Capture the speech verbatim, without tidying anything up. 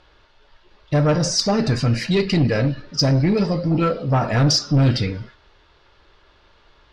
Er war das zweite von vier Kindern, sein jüngerer Bruder war Ernst Nölting.